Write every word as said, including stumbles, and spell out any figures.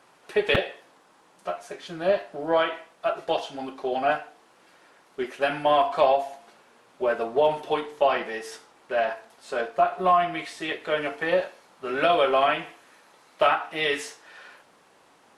pivot, that section there, right at the bottom on the corner. We can then mark off where the one point five is there. So that line, we see it going up here, the lower line, that is